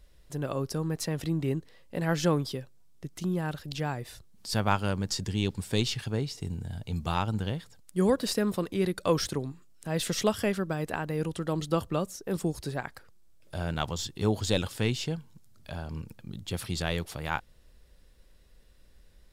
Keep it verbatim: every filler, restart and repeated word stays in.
In de auto met zijn vriendin en haar zoontje, de tienjarige Jive. Zij waren met z'n drieën op een feestje geweest in, uh, in Barendrecht. Je hoort de stem van Erik Oostrom. Hij is verslaggever bij het A D Rotterdams Dagblad en volgt de zaak. Uh, nou, het was een heel gezellig feestje. Um, Jeffrey zei ook van ja,